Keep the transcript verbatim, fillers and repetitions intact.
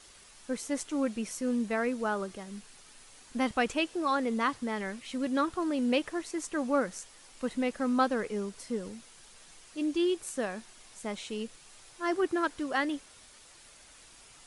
her sister would be soon very well again. That by taking on in that manner she would not only make her sister worse, but make her mother ill too. "Indeed, sir," says she, "I would not do any